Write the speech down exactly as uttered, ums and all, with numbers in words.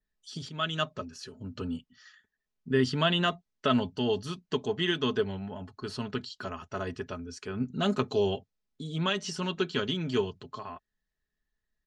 暇になったんですよ、本当に。で、暇になったのと、ずっとこうビルドでも、まあ、僕その時から働いてたんですけど、なんかこう、いまいちその時は林業とか、